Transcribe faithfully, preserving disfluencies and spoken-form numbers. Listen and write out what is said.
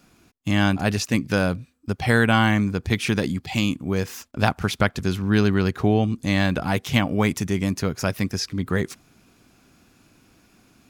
And I just think the the paradigm, the picture that you paint with that perspective is really, really cool. And I can't wait to dig into it because I think this can be great.